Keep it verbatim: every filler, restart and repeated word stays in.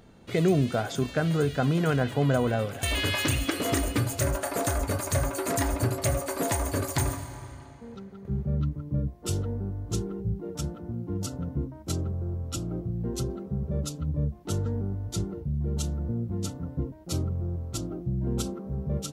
que nunca, surcando el camino en alfombra voladora.